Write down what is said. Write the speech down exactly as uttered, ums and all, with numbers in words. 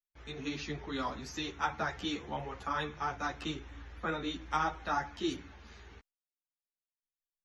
in Haitian Creole. You say attaquer one more time, attaquer. Finally, attaquer.